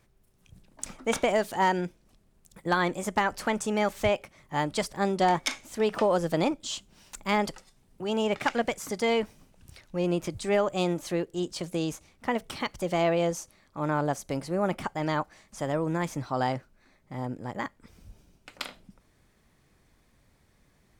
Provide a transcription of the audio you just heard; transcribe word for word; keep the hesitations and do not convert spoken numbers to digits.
This bit of um, line is about twenty mil thick, um, just under three quarters of an inch. And we need a couple of bits to do. We need to drill in through each of these kind of captive areas on our love spoon, because we want to cut them out so they're all nice and hollow, um, like that.